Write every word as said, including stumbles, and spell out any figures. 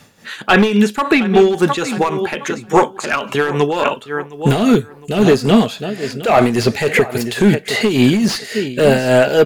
I mean, there's probably I mean, more than probably just one Petrick Brooks out there in the world. No, no, there's not. No, there's not. I mean, there's a Petrick with two T's, uh,